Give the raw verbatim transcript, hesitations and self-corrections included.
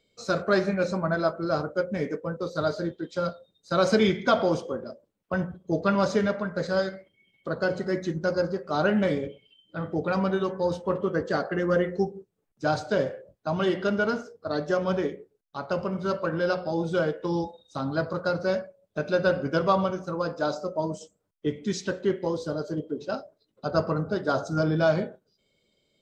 Surprising असं म्हणायला आपल्याला हरकत नाही, पण तो सरासरीपेक्षा सरासरी इतका पाऊस पडला. पण कोकणवासियांना पण तशा प्रकारची काही चिंता करायचे कारण नाहीये, कारण कोकणामध्ये जो पाऊस पडतो त्याची आकडेवारी खूप जास्त आहे. त्यामुळे एकंदरच राज्यामध्ये आतापर्यंत पडलेला पाऊस जो आहे तो चांगल्या प्रकारचा आहे. त्यातल्या त्यात विदर्भामध्ये सर्वात जास्त पाऊस, एकतीस टक्के पाऊस सरासरीपेक्षा आतापर्यंत जास्त झालेला आहे.